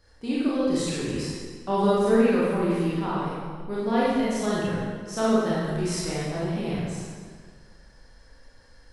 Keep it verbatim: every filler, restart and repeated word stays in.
The eucalyptus trees, although thirty or forty feet high, were lithe and slender. Some of them could be spanned by the hands.